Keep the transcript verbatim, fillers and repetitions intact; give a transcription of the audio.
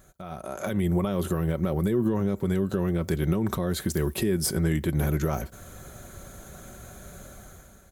Uh, I mean, when I was growing up, not when they were growing up. When they were growing up, they didn't own cars because they were kids and they didn't know how to drive.